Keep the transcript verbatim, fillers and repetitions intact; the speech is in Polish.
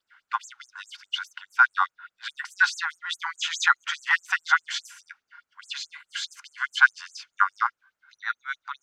To w słownictwie wszystkim za to, że nie chcesz się w myśli, musisz się uczyć więcej, że wszyscy. Musisz ich wszystkich wyprzedzić, prawda? Ja byłem